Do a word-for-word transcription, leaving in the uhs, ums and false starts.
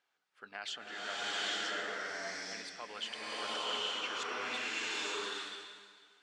For National Geographic and is published in more than twenty feature stories.